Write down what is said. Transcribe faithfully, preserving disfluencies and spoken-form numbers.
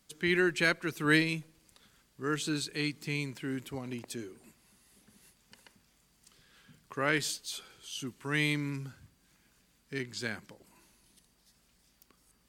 Peter chapter three, verses eighteen through twenty-two. Christ's supreme example.